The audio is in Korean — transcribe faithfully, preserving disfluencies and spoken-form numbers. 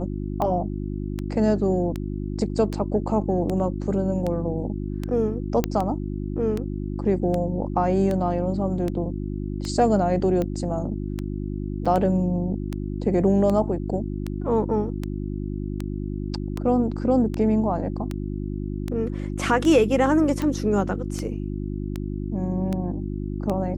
어. 걔네도 직접 작곡하고 음악 부르는 걸로 응. 떴잖아? 응. 그리고 뭐 아이유나 이런 사람들도 시작은 아이돌이었지만 나름 되게 롱런하고 있고 어, 어. 그런 그런 느낌인 거 아닐까? 음, 자기 얘기를 하는 게 참 중요하다, 그치? 음, 그러네.